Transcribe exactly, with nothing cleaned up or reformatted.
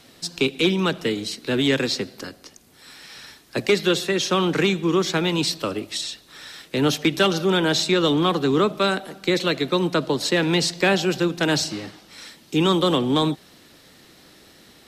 que ell mateix l'havia receptat. Aquests dos fets són rigorosament històrics. En hospitals d'una nació del nord d'Europa, que és la que compta potser amb més casos d'eutanàsia, i no en dono el nom.